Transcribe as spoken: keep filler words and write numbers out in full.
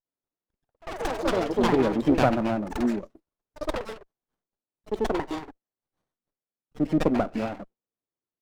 พูดถึงวิธีการทำงานของพี่อ่ะที่เป็นแบบนี้ที่ที่เป็นแบบนี้ครับ